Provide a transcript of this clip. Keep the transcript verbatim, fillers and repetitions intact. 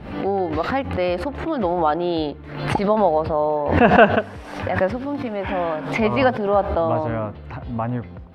뭐 막 할 때 소품을 너무 많이 집어먹어서 약간 소품팀에서 제지가 어, 들어왔던. 맞아요. 다, 많이